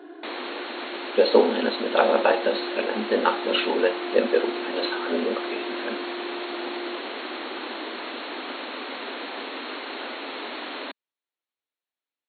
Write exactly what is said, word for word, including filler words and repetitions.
Der Sohn eines Metallarbeiters erlernte nach der Schule den Beruf eines Handlungsgehilfen.